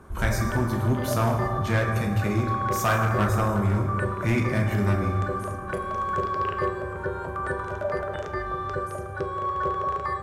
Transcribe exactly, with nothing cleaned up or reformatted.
Principaux du groupe sont Jed Kincaid, Simon Bartholomew et Andrew Levy.